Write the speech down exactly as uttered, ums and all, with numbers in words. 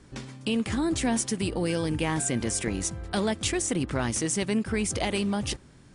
In contrast to the oil and gas industries, electricity prices have increased at a much